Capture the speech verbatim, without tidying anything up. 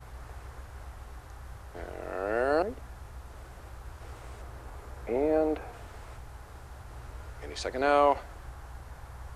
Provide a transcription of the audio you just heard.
Alright. And any second now.